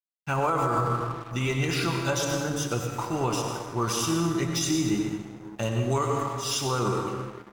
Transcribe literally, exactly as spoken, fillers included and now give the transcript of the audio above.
However, the initial estimates of cost were soon exceeded and work slowed.